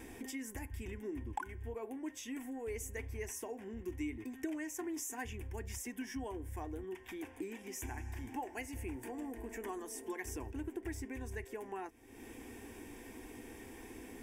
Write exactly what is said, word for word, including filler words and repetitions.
daquele mundo. E por algum motivo, esse daqui é só o mundo dele. Então essa mensagem pode ser do João, falando que ele está aqui. Bom, mas enfim, vamos continuar a nossa exploração. Pelo que eu tô percebendo, isso daqui é uma...